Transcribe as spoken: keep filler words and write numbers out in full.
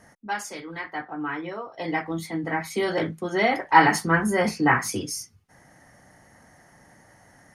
Va ser una etapa major en la concentració del poder a les mans dels nazis.